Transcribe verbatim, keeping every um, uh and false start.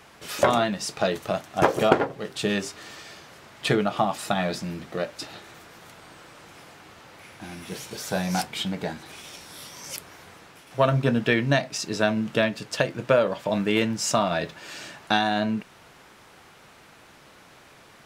finest paper I've got, which is two and a half thousand grit, and just the same action again. What I'm going to do next is I'm going to take the burr off on the inside, and